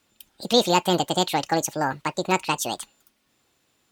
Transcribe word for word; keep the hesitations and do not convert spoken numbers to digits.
He briefly attended the Detroit College of Law, but did not graduate.